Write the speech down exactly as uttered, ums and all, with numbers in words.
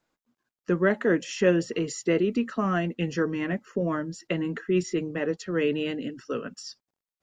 The record shows a steady decline in Germanic forms and increasing Mediterranean influence.